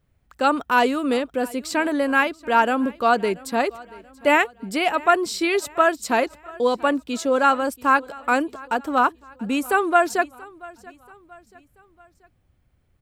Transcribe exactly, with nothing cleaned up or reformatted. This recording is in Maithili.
कम आयुमे प्रशिक्षण लेनाय प्रारम्भ कऽ दैत छथि तेँ जे अपन शीर्ष पर छथि ओ अपन किशोरावस्थाक अन्त अथवा बीसम वर्षक